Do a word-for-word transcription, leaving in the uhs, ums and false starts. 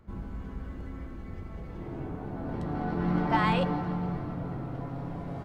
Cái